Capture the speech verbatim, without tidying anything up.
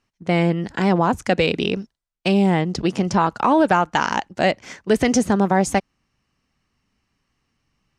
than ayahuasca, baby. And we can talk all about that, but listen to some of our second